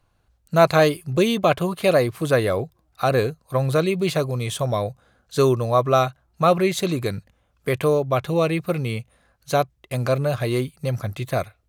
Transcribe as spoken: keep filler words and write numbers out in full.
नाथाय बै बाथौ खेराय फुजायाव आरो रंजालि बैसागुनि समाव जौ नङाब्ला माब्रै सोलिगोन बेथ' बाथौआरिफोरनि जाद एंगारनो हायै नेमखान्थिथार।